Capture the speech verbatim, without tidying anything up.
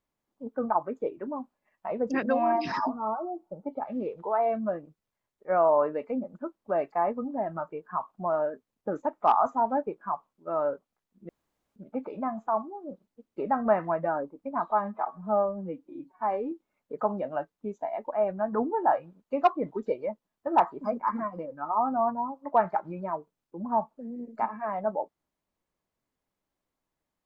tương đồng với chị đúng không? Nãy giờ chị Dạ đúng rồi. nghe Thảo nói những cái trải nghiệm của em rồi, rồi về cái nhận thức về cái vấn đề mà việc học mà từ sách vở so với việc học ờ, những cái kỹ năng sống, những cái kỹ năng mềm ngoài đời thì cái nào quan trọng hơn, thì chị thấy, chị công nhận là chia sẻ của em nó đúng với lại cái góc nhìn của chị á, tức là chị thấy cả hai đều nó nó nó nó quan trọng như nhau đúng không? Ừ. Cả hai nó bổ